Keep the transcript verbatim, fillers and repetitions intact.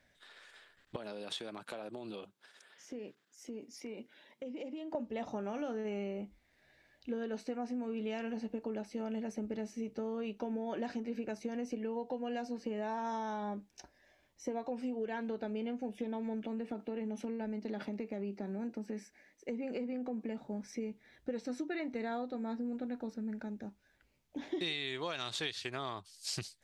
Bueno, de la ciudad más cara del mundo. Sí, sí, sí. Es, es bien complejo, ¿no? Lo de, lo de los temas inmobiliarios, las especulaciones, las empresas y todo, y cómo las gentrificaciones y luego cómo la sociedad se va configurando también en función a un montón de factores, no solamente la gente que habita, ¿no? Entonces, es bien, es bien complejo, sí. Pero está súper enterado, Tomás, de un montón de cosas, me encanta. Y bueno, sí, si no.